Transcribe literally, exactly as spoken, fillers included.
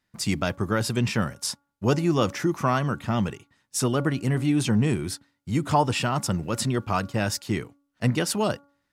To you by Progressive Insurance. Whether you love true crime or comedy, celebrity interviews or news, you call the shots on what's in your podcast queue. And guess what?